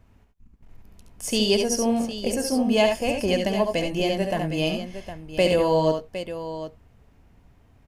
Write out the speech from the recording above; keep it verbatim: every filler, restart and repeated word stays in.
Sí, ese es un, ese es un viaje que yo tengo pendiente también, pero